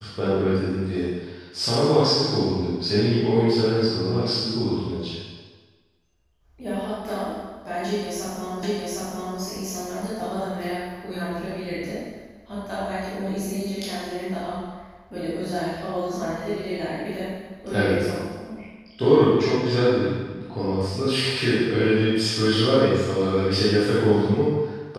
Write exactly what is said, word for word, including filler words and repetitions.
Ben evet dedim diye. Sana bu haksızlık olurdu. Senin gibi oyun seven insanlara haksızlık olurdu bence. Ya hatta bence yasaklanması insanlarda daha da merak uyandırabilirdi. Hatta belki onu izleyince kendilerini daha böyle özel, havalı zannedebilirlerdi. Bir de öyle bir Evet. yanı var. Doğru. Çok güzel bir konu aslında. Çünkü öyle bir psikoloji var ya insanlarda bir şey yasak oldu mu